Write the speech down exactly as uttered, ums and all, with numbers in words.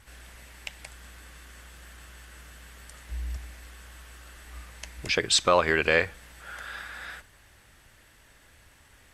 Wish I could spell here today.